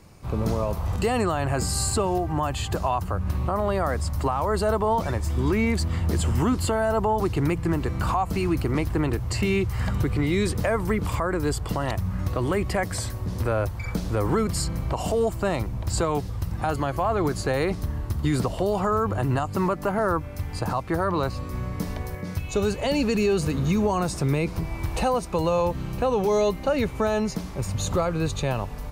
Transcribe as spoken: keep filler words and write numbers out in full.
in the world. Dandelion has so much to offer. Not only are its flowers edible and its leaves, its roots are edible. We can make them into coffee, we can make them into tea. We can use every part of this plant. The latex, the, the roots, the whole thing. So, as my father would say, use the whole herb and nothing but the herb. So help your herbalist. So if there's any videos that you want us to make, tell us below, tell the world, tell your friends, and subscribe to this channel.